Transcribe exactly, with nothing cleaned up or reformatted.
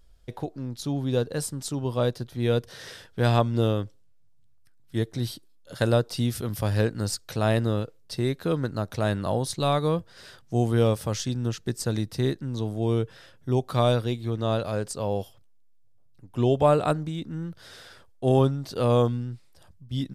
Wir gucken zu, wie das Essen zubereitet wird. Wir haben eine wirklich relativ im Verhältnis kleine Theke mit einer kleinen Auslage, wo wir verschiedene Spezialitäten sowohl lokal, regional als auch global anbieten und ähm, bieten